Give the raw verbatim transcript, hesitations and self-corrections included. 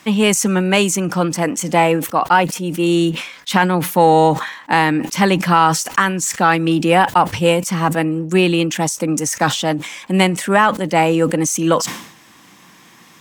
Here's some amazing content today. We've got I T V, Channel four, um, Telecast and Sky Media up here to have a really interesting discussion. And then throughout the day, you're going to see lots of